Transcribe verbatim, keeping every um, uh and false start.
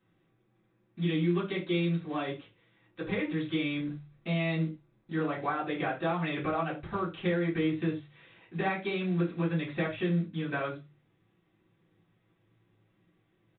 you know, you look at games like the Panthers game, and you're like, wow, they got dominated. But on a per carry basis, that game was, was an exception. You know, that was